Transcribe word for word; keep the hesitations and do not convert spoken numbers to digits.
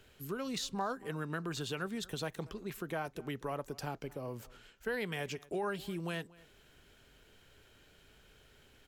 really smart and remembers his interviews, because I completely forgot that we brought up the topic of fairy magic, or he went